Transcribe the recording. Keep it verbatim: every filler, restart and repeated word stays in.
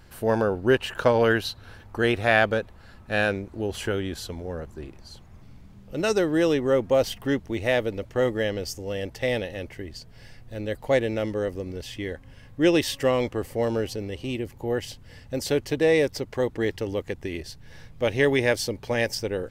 Former rich colors, great habit, and we'll show you some more of these. Another really robust group we have in the program is the Lantana entries, and there are quite a number of them this year. Really strong performers in the heat, of course, and so today it's appropriate to look at these. But here we have some plants that are